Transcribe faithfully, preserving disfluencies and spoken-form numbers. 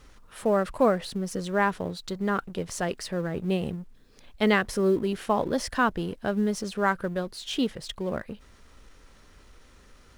for of course Missus Raffles did not give Sikes her right name, an absolutely faultless copy of Missus Rockerbilt's chiefest glory.